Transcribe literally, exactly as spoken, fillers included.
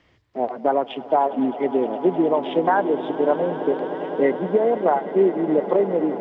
eh, dalla città di Hedera. Quindi uno scenario sicuramente eh, di guerra, e il premier